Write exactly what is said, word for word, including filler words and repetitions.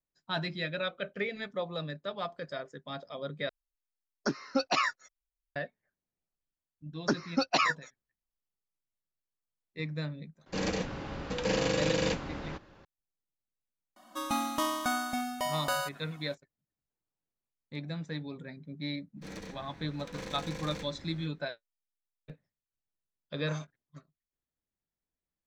हाँ देखिए, अगर आपका ट्रेन में प्रॉब्लम है तब आपका चार से पांच आवर क्या है, दो से तीन बहुत है। एकदम एकदम। पहले तो लिख लिख हाँ रिटर्न भी आ सकता है। एकदम सही बोल रहे हैं, क्योंकि वहां पे मतलब काफी थोड़ा कॉस्टली भी होता है। अगर